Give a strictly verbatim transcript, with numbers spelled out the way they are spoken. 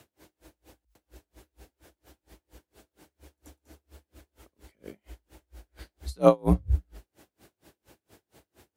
Okay. So